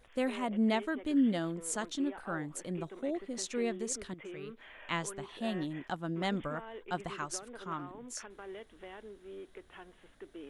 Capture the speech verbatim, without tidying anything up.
There had never been known such an occurrence in the whole history of this country as the hanging of a member of the House of Commons.